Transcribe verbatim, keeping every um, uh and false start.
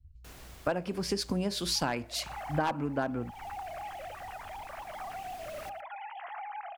para que vocês conheçam o site w w w